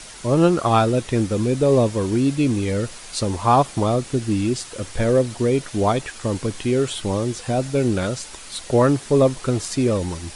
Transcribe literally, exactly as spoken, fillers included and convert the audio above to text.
On an islet in the middle of a reedy mere, some half-mile to the east, a pair of great white trumpeter swans had their nest, scornful of concealment.